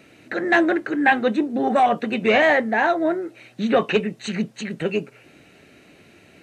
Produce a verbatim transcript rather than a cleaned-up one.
끝난 건 끝난 거지 뭐가 어떻게 돼? 나 오늘 이렇게도 지긋지긋하게